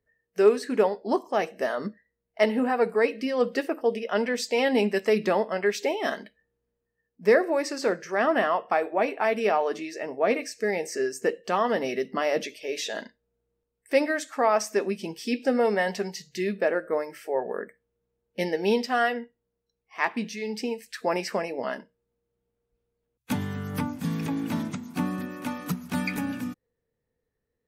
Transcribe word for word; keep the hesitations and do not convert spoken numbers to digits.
those who don't look like them, and who have a great deal of difficulty understanding that they don't understand. Their voices are drowned out by white ideologies and white experiences that dominated my education. Fingers crossed that we can keep the momentum to do better going forward. In the meantime, happy Juneteenth twenty twenty-one.